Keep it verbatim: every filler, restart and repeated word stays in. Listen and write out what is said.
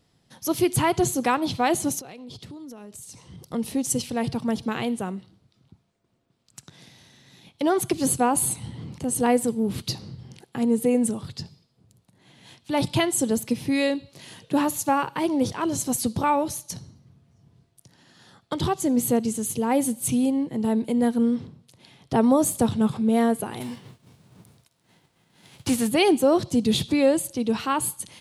So viel Zeit, dass du gar nicht weißt, was du eigentlich tun sollst und fühlst dich vielleicht auch manchmal einsam. In uns gibt es was, das leise ruft, eine Sehnsucht. Vielleicht kennst du das Gefühl, du hast zwar eigentlich alles, was du brauchst, und trotzdem ist ja dieses leise Ziehen in deinem Inneren, da muss doch noch mehr sein. Diese Sehnsucht, die du spürst, die du hast,